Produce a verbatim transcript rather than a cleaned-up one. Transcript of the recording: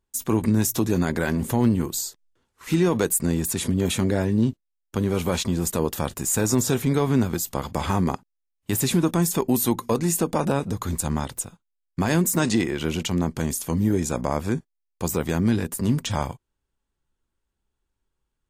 Próbny Studio Nagrań Phone News. W chwili obecnej jesteśmy nieosiągalni, ponieważ właśnie został otwarty sezon surfingowy na wyspach Bahama. Jesteśmy do Państwa usług od listopada do końca marca. Mając nadzieję, że życzą nam Państwo miłej zabawy, pozdrawiamy letnim ciao.